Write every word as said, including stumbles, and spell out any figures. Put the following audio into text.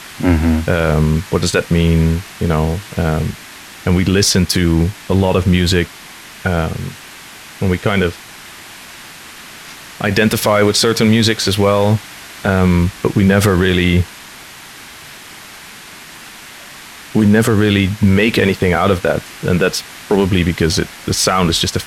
Mm-hmm. Um, what does that mean? You know, um, and we listen to a lot of music, um, and we kind of identify with certain musics as well, um, but we never really we never really make anything out of that, and that's probably because it, the sound is just a